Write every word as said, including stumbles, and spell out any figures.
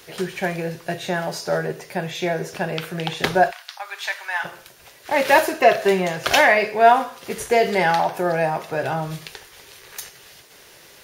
He was trying to get a, a channel started to kind of share this kind of information, but I'll go check them out. All right, that's what that thing is. All right, well, it's dead now. I'll throw it out, but um,